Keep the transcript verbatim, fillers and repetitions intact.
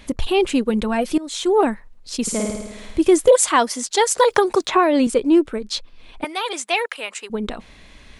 The pantry window, I feel sure, she said, because this house is just like Uncle Charlie's at Newbridge, and that is their pantry window.